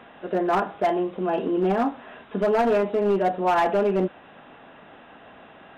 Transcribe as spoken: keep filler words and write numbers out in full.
but they're not sending to my email. So if I'm not answering you, that's why. I don't even